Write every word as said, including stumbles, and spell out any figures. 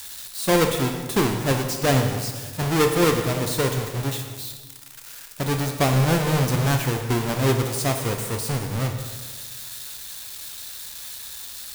Solitude, too, has its dangers, and we avoid it under certain conditions. But it is by no means a matter of being unable to suffer it for a single moment.